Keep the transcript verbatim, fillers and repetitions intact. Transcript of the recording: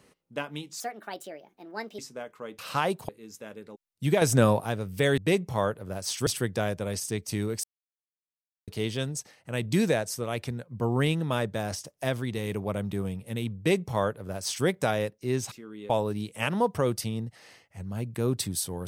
that meets certain criteria. And one piece of that criteria high is that it'll. You guys know I have a very big part of that strict diet that I stick to occasions. And I do that so that I can bring my best every day to what I'm doing. And a big part of that strict diet is quality animal protein and my go-to source